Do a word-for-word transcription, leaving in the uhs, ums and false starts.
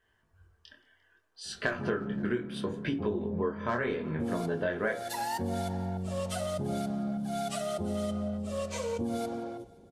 Scattered groups of people were hurrying from the direct.